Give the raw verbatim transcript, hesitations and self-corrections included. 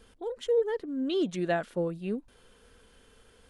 Won't you let me do that for you?